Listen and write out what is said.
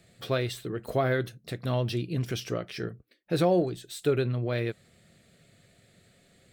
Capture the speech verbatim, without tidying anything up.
place, the required technology infrastructure, has always stood in the way of